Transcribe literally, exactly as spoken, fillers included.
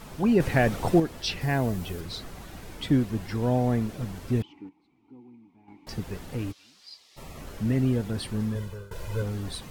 We have had court challenges to the drawing of districts going back to the eighties. Many of us remember those